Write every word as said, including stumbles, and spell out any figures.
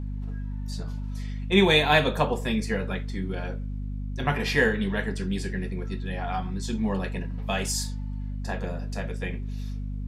So, anyway, I have a couple things here I'd like to. Uh, I'm not going to share any records or music or anything with you today. Um, this is more like an advice type of type of thing.